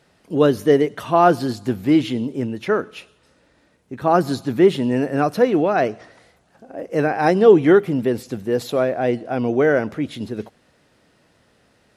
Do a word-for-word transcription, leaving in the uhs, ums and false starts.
was that it causes division in the church. It causes division, and, and I'll tell you why. And I, I know you're convinced of this, so I, I, I'm aware I'm preaching to the